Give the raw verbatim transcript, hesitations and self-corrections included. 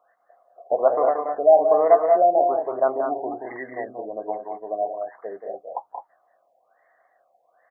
Per la sua particolare colorazione, questo grande buco incredibilmente viene confuso con alcune specie.